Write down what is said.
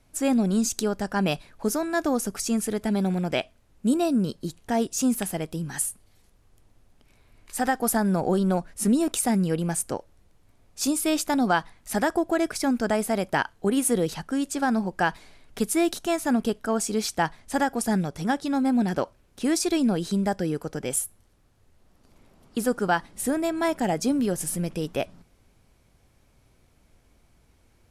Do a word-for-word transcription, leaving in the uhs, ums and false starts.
津への認識を高め、保存などを促進するためのもので、にねんにいっかい審査されています。貞子さんの甥の住幸さんによりますと、申請したのは貞子コレクションと題された折り鶴ひゃくいちわのほか、血液検査の結果を記した貞子さんの手書きのメモなどきゅうしゅるいの遺品だということです。遺族は数年前から準備を進めていて、